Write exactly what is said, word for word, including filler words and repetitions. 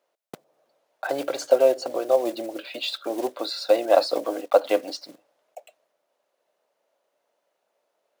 Они представляют собой новую демографическую группу со своими особыми потребностями.